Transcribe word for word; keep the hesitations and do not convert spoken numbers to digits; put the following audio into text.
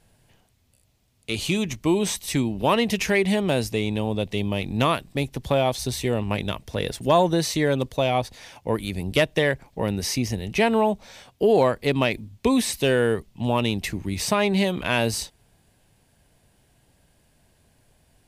a huge boost to wanting to trade him, as they know that they might not make the playoffs this year and might not play as well this year in the playoffs or even get there or in the season in general. Or it might boost their wanting to re-sign him, as